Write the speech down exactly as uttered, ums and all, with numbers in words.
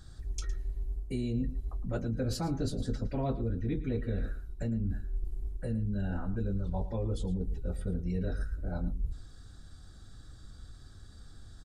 En wat interessant is, ons het gepraat oor drie plekke in, in uh, Handelinge waar Paulus hom het uh, verdedig. Um,